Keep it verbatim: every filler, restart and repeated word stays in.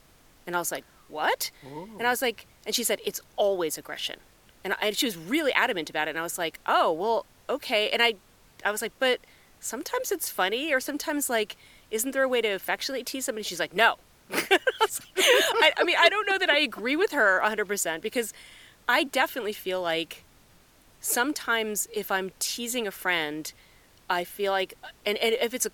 And I was like, what? Ooh. And I was like, and she said, it's always aggression. And, I, and she was really adamant about it. And I was like, oh, well, okay. And I, I was like, but sometimes it's funny, or sometimes, like, isn't there a way to affectionately tease somebody? She's like, no. I, I mean, I don't know that I agree with her one hundred percent, because I definitely feel like sometimes if I'm teasing a friend, I feel like, and, and if it's a